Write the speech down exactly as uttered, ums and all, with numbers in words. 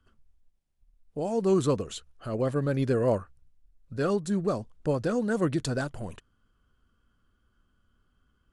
All those others, however many there are, they'll do well, but they'll never get to that point.